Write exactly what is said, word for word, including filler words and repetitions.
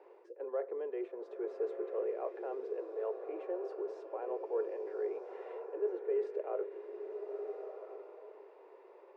and recommendations to assist fertility outcomes in male patients with spinal cord injury. And this is based out of